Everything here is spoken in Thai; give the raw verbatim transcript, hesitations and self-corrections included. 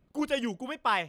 กูจะอยู่กูไม่ไป